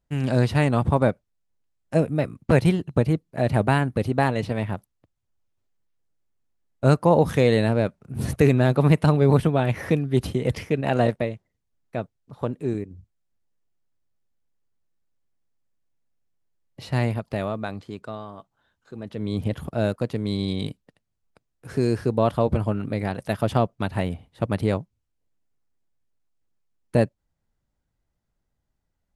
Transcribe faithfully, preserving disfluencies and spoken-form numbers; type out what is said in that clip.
อืมเออใช่เนาะเพราะแบบเออไม่เปิดที่เปิดที่เออแถวบ้านเปิดที่บ้านเลยใช่ไหมครับเออก็โอเคเลยนะแบบตื่นมาก็ไม่ต้องไปวุ่นวายขึ้น บี ที เอส ขึ้นอะไรไปกับคนอื่นใช่ครับแต่ว่าบางทีก็คือมันจะมีเฮดเออก็จะมีคือคือบอสเขาเป็นคนอเมริกาแต่เขาชอบมาไทยชอบมาเที่ยวแต่